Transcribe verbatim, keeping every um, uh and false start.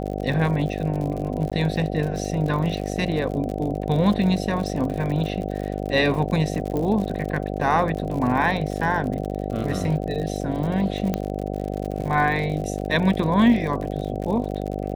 eu realmente não, não tenho certeza assim de onde que seria o, o ponto inicial, assim, obviamente é, eu vou conhecer Porto, que é a capital e tudo mais, sabe? Uhum. Vai ser interessante, mas é muito longe Óbidos do Porto?